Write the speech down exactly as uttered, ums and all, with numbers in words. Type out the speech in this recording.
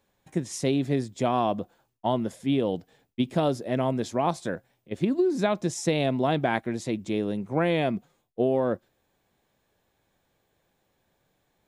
could save his job on the field because, and on this roster, if he loses out to Sam linebacker to say Jalen Graham or